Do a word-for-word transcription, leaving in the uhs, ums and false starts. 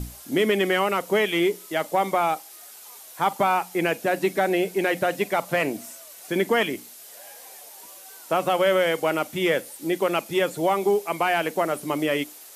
Mimi nimeona kweli ya kwamba hapa inahitajika ni inahitajika fence. Si ni kweli? Sasa wewe bwana P S, niko na P S wangu ambaye alikuwa anasimamia hiki.